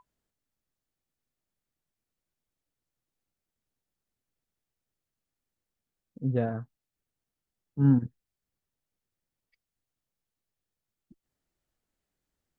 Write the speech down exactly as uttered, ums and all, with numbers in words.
Ya. Mm,